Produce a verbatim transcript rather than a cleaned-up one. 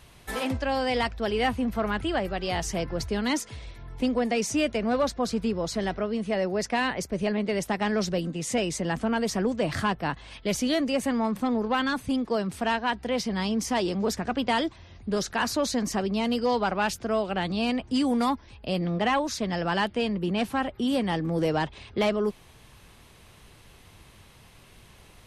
Dentro de la actualidad informativa hay varias eh, cuestiones. cincuenta y siete nuevos positivos en la provincia de Huesca, especialmente destacan los veintiséis en la zona de salud de Jaca. Le siguen diez en Monzón Urbana, cinco en Fraga, tres en Aínsa y en Huesca Capital, dos casos en Sabiñánigo, Barbastro, Grañén y uno en Graus, en Albalate, en Binéfar y en Almudévar. La evolución